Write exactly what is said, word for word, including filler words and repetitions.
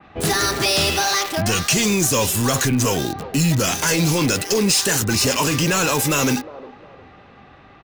The Kings of Rock'n'Roll. Über hundert unsterbliche Originalaufnahmen